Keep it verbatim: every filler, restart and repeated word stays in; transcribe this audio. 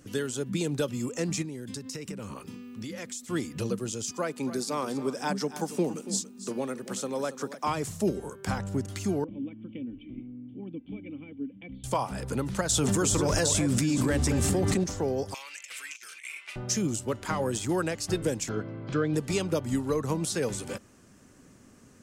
There's a B M W engineered to take it on. The X three delivers a striking design with agile performance. The one hundred percent electric i four packed with pure electric energy. Or the plug-in hybrid X five, an impressive, versatile S U V granting full control on every journey. Choose what powers your next adventure during the B M W Road Home Sales event.